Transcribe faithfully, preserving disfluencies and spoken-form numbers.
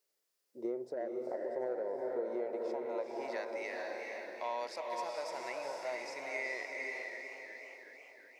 game से आपको समझ रहे हो तो ये एडिक्शन लग ही जाती है और सबके साथ ऐसा नहीं होता है, इसीलिए